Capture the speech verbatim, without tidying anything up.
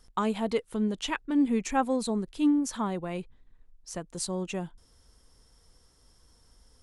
"I had it from the chapman who travels on the King's highway," said the soldier.